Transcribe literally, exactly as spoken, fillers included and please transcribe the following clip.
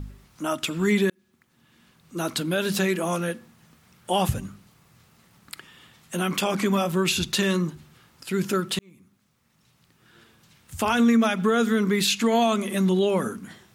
not to read it, not to meditate on it often. And I'm talking about verses ten through thirteen. Finally, my brethren, be strong in the Lord